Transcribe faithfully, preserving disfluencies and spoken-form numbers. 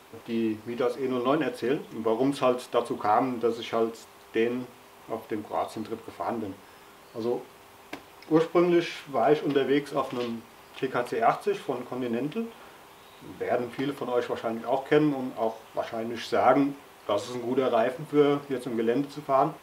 die Midas E null neun erzählen, warum es halt dazu kam, dass ich halt den auf dem Kroatien-Trip gefahren bin. Also ursprünglich war ich unterwegs auf einem T K C achtzig von Continental. Werden viele von euch wahrscheinlich auch kennen und auch wahrscheinlich sagen, das ist ein guter Reifen für jetzt im Gelände zu fahren.